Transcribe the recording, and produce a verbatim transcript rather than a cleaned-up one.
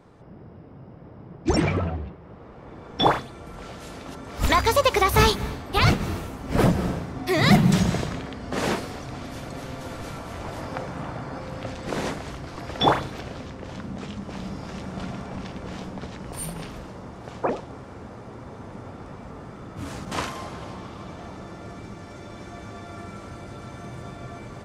任せてください。